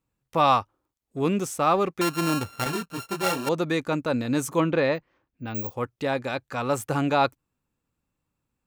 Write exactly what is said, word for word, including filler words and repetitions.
ಯಪ್ಪಾ ಒಂದ್ ಸಾವರ್ ಪೇಜಿನೊಂದ್ ಹಳೀ ಪುಸ್ತಗಾ ಓದಬೇಕಂತ ನೆನಸ್ಗೊಂಡ್ರೇ ನಂಗ್ ಹೊಟ್ಯಾಗ ಕಲಸದ್ಹಂಗ ಆಗ್ತದ.